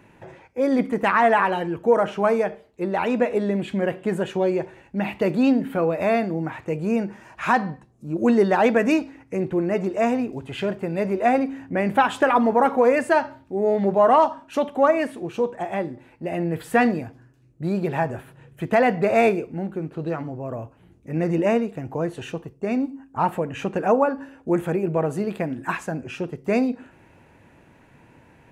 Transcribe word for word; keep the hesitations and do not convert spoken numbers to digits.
اللي بتتعالى على الكرة شوية، اللعيبة اللي مش مركزة شوية، محتاجين فوقان ومحتاجين حد يقول للعيبة دي انتوا النادي الاهلي وتيشيرت النادي الاهلي، ما ينفعش تلعب مباراة كويسة ومباراة شوط كويس وشوط اقل، لان في ثانية بيجي الهدف، في ثلاث دقايق ممكن تضيع مباراة. النادي الاهلي كان كويس الشوط الثاني، عفوا الشوط الاول، والفريق البرازيلي كان الاحسن الشوط الثاني.